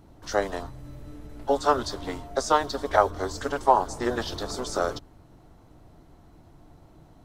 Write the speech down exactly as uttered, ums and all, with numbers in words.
training. Alternatively, a scientific outpost could advance the initiative's research.